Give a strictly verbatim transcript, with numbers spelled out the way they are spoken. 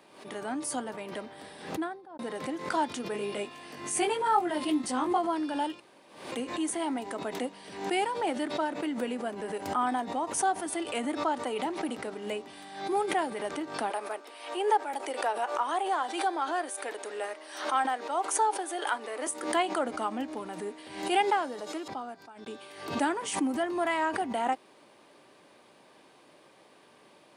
என்றுதான் சொல்ல வேண்டும். நான்காவது இடத்தில் காற்று வெளியீடை. சினிமா உலகின் ஜாம்பவான்களால் இசையமைக்கப்பட்டு பெரும் எதிர்பார்ப்பில் வெளிவந்தது. ஆனால் பாக்ஸ் ஆபீஸில் எதிர்பார்த்த இடம் பிடிக்கவில்லை. மூன்றாவது இடத்தில் கடம்பன். இந்த படத்திற்காக ஆர்யா அதிகமாக ரிஸ்க் எடுத்துள்ளார். ஆனால் பாக்ஸ் ஆபீஸில் அந்த ரிஸ்க் கை கொடுக்காமல் போனது. இரண்டாவது இடத்தில் பவர் பாண்டி. தனுஷ் முதல் முறையாக டைரக்ட்